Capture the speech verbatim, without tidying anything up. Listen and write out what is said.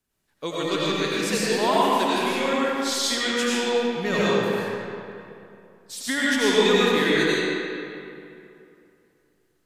Overlooked it, but he said, long for the pure spiritual milk. Spiritual milk here